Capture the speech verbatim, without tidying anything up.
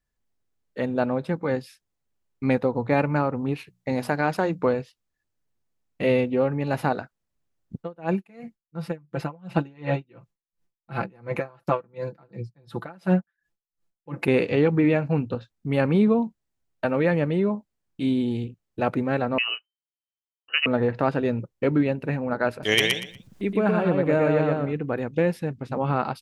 En la noche, pues, me tocó quedarme a dormir en esa casa y pues eh, yo dormí en la sala. Total que, no sé, empezamos a salir ella y yo. Ajá, ya me quedaba hasta dormir en, en- en su casa porque ellos vivían juntos. Mi amigo, la novia de mi amigo y la prima de la novia con la que yo estaba saliendo. Ellos vivían tres en una casa. Ok. Y pues, ajá, yo me quedé ahí a dormir varias veces, empezamos a, a